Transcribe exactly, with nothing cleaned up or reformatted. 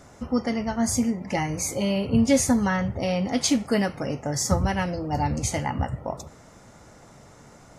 po talaga kasi guys, eh, in just a month and achieve ko na po ito. So maraming maraming salamat po.